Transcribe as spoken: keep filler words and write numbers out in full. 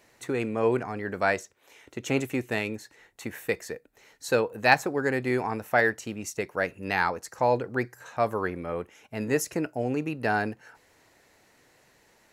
to a mode on your device to change a few things to fix it. So that's what we're going to do on the Fire T V Stick right now. It's called recovery mode, and this can only be done